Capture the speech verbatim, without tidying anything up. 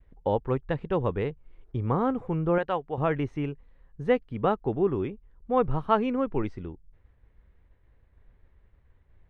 অপ্ৰত্যাশিতভাৱে ইমান সুন্দৰ এটা উপহাৰ দিছিল যে কিবা ক'বলৈ মই ভাষাহীন হৈ পৰিছিলোঁ।